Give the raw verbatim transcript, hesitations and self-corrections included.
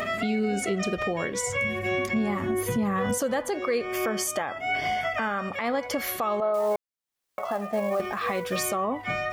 fuse into the pores. Yes, yeah. So that's a great first step. Um, I like to follow cleansing with a hydrosol.